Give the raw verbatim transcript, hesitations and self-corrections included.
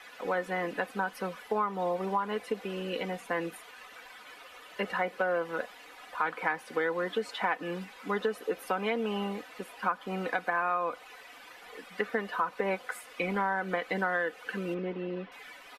wasn't, that's not so formal. We want it to be, in a sense, a type of podcast where we're just chatting. We're just, it's Sonia and me just talking about different topics in our in our community,